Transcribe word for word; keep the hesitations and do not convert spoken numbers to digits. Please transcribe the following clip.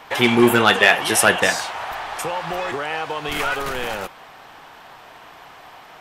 Keep moving like that, just like that. twelve more grab on the other end.